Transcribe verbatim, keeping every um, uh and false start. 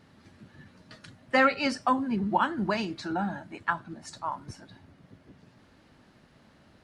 There is only one way to learn, the alchemist answered.